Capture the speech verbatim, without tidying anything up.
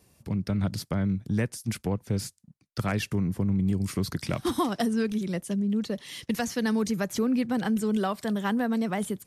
Und dann hat es beim letzten Sportfest drei Stunden vor Nominierungsschluss geklappt. Oh, also wirklich in letzter Minute. Mit was für einer Motivation geht man an so einen Lauf dann ran, weil man ja weiß, jetzt